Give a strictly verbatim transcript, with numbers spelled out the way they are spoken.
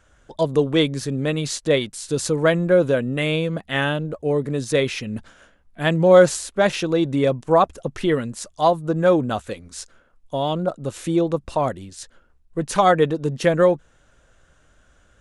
of the Whigs in many states to surrender their name and organization, and more especially the abrupt appearance of the Know-Nothings on the field of parties, retarded the general